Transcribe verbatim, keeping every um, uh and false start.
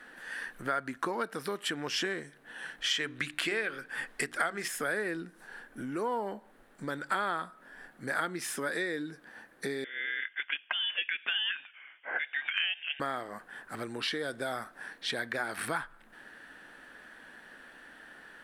והביקורת הזאת שמשה שביקר את עם ישראל לא מנעה מעם ישראל אמר, אבל משה ידע שהגאווה